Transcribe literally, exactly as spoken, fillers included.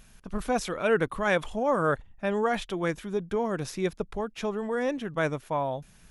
The professor uttered a cry of horror and rushed away through the door to see if the poor children were injured by the fall.